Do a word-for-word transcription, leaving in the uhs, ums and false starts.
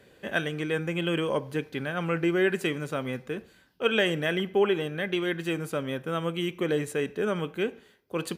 അല്ലെങ്കിൽ എന്തെങ്കിലും ഒരു ഒബ്ജക്റ്റിനെ നമ്മൾ ഡിവൈഡ് ചെയ്യുന്ന സമയത്ത് ഒരു ലൈനെ അല്ലെങ്കിൽ പോളി ലൈനിനെ ഡിവൈഡ് ചെയ്യുന്ന സമയത്ത് നമുക്ക് ഈക്വലൈസ് ആയിട്ട് നമുക്ക് കുറച്ച്